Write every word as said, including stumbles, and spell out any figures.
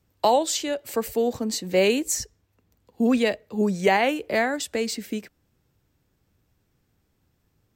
Als je vervolgens weet hoe, je, hoe jij er specifiek